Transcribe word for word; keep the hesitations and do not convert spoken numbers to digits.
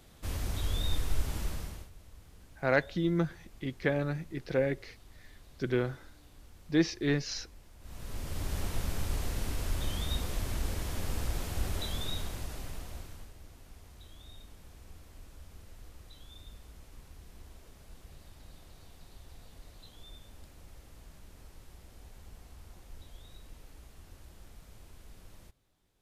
Harakim, Iken, Itrek to the... This is...